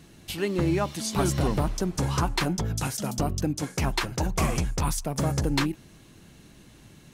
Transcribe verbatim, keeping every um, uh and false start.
ringer jag till slut. Pasta vatten på hatten, pasta vatten på katten. Okej, okay. Pasta vatten mitt